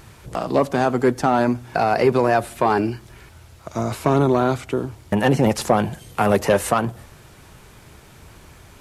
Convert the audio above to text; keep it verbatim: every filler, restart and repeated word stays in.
Uh, love to have a good time. Uh, able to have fun. Uh, fun and laughter. And anything that's fun, I like to have fun.